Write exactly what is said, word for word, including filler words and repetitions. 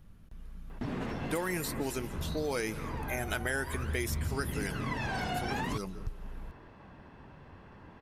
Dorian schools employ an American-based curriculum.